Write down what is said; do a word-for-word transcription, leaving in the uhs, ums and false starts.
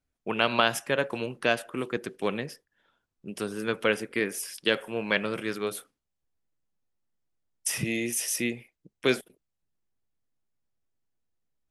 una máscara, como un casco lo que te pones. Entonces me parece que es ya como menos riesgoso. Sí, sí, sí. Pues